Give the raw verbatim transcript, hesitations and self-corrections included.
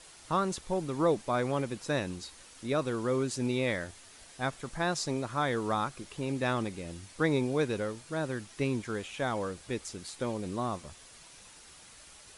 Hans pulled the rope by one of its ends. The other rose in the air. After passing the higher rock, it came down again, bringing with it a rather dangerous shower of bits of stone and lava.